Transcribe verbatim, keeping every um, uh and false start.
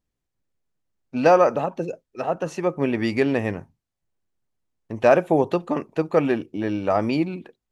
لا لا، ده حتى ده حتى سيبك من اللي بيجي لنا هنا. انت عارف هو طبقا طبقا لل- للعميل،